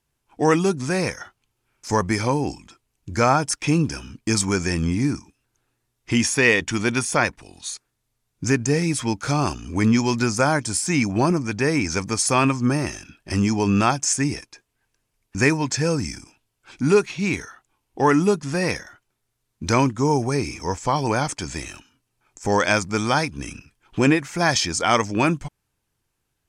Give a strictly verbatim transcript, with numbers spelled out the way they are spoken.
Or look there, for behold, God's kingdom is within you. He said to the disciples, "The days will come when you will desire to see one of the days of the Son of Man, and you will not see it. They will tell you, 'Look here,' or 'Look there.' Don't go away or follow after them. For as the lightning, when it flashes out of one part